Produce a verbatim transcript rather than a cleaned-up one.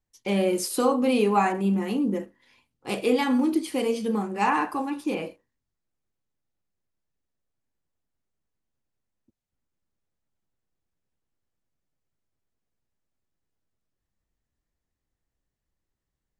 É, sobre o anime ainda, é, ele é muito diferente do mangá, como é que é?